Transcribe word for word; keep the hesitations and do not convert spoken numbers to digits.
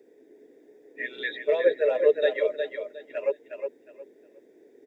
En les proves de la Ronda York, la Ronda, la Ronda, la Ronda.